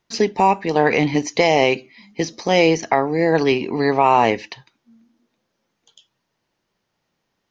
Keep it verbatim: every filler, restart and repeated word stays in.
Popular in his day, his plays are rarely revived.